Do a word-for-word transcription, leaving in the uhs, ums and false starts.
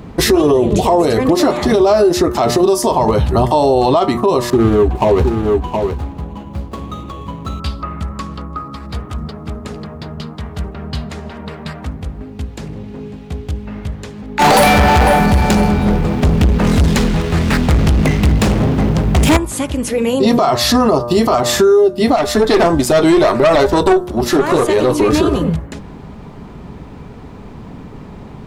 是五号位，不是这个莱恩是卡师傅的四号位，然后拉比克是五号位，是五号位。迪法师呢？迪法师，迪法师这场比赛对于两边来说都不是特别的合适。